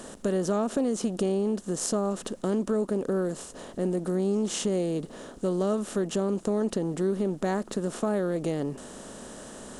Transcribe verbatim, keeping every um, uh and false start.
But as often as he gained the soft, unbroken earth and the green shade, the love for John Thornton drew him back to the fire again.